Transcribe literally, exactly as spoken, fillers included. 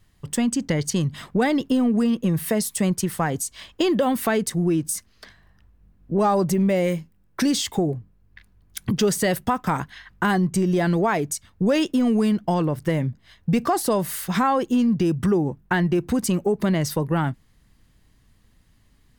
twenty thirteen, when he win in first twenty fights, he don't fight with Wladimir Klitschko, Joseph Parker, and Dillian White, wey in win all of them. Because of how in they blow and they put in openness for ground,